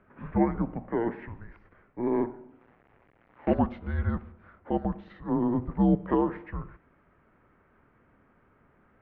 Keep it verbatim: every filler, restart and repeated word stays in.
enjoying your pasture, uh, how much native, how much uh, developed pasture.